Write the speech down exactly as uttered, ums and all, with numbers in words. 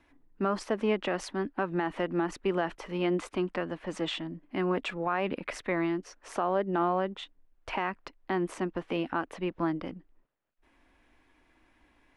Most of the adjustment of method must be left to the instinct of the physician, in which wide experience, solid knowledge, tact, and sympathy ought to be blended.